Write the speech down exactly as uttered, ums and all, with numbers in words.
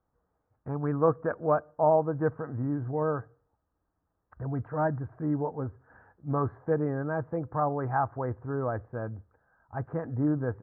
and we looked at what all the different views were, and we tried to see what was most fitting. And I think probably halfway through I said, I can't do this